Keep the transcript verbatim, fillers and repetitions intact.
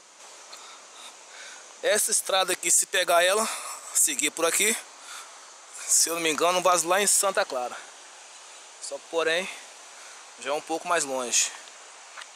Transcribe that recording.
Essa estrada aqui, se pegar ela, seguir por aqui, se eu não me engano, vai lá em Santa Clara. Só que porém, já é um pouco mais longe.